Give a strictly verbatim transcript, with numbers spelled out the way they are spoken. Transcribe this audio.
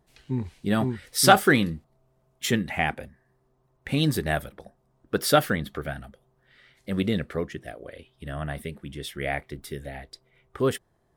Mm. You know, mm. suffering mm. shouldn't happen. Pain's inevitable, but suffering's preventable. And we didn't approach it that way, you know, and I think we just reacted to that push.